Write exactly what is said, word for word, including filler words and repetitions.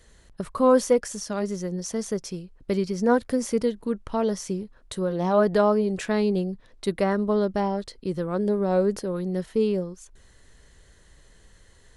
Of course, exercise is a necessity, but it is not considered good policy to allow a dog in training to gambol about either on the roads or in the fields.